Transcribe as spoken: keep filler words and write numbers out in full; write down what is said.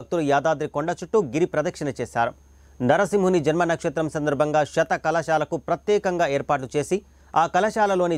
భక్తులు యాదాద్రి కొండ చుట్టూ గిరి ప్రదక్షిణ చేశారు. నరసింహుని జన్మ నక్షత్రం సందర్భంగా శత కలశాలకు ప్రత్యేకంగా ఏర్పాట్లు చేసి ఆ కలశాలలోని